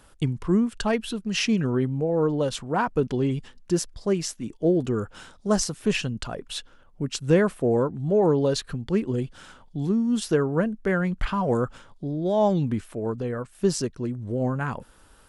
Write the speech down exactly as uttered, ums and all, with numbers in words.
Improved types of machinery more or less rapidly displace the older, less efficient types, which therefore, more or less completely, lose their rent-bearing power long before they are physically worn out.